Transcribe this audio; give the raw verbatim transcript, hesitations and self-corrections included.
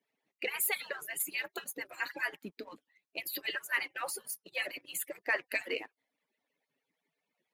Crece en los desiertos de baja altitud, en suelos arenosos y arenisca calcárea.